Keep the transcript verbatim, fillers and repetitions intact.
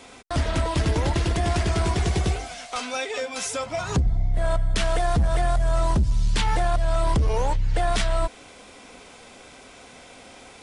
I'm like, hey, what's up?